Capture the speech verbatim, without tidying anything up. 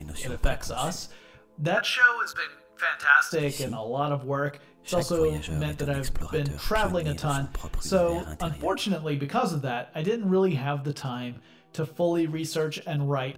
it affects us. That show has been fantastic and a lot of work. It's also meant that I've been traveling a ton. So unfortunately, because of that, I didn't really have the time to fully research and write